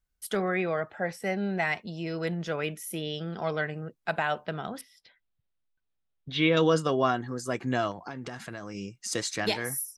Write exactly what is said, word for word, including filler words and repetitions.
story or a person that you enjoyed seeing or learning about the most? Gia was the one who was like, no, I'm definitely cisgender. Yes.